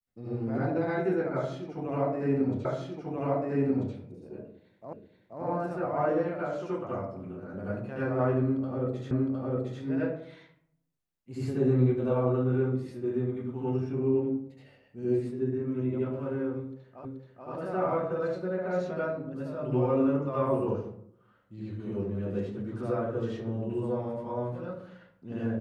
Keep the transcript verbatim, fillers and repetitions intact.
Ben de herkese karşı çok rahat değilim. Karşı çok rahat değilim açıkçası. Ama mesela aileye karşı çok rahatımdır. Yani ben kendi ailemin araç içinde istediğim gibi davranırım, istediğim gibi konuşurum, istediğimi yaparım. Ama mesela arkadaşlara karşı ben mesela duvarlarımı daha zor yıkıyorum ya da işte bir kız arkadaşım olduğu zaman falan filan.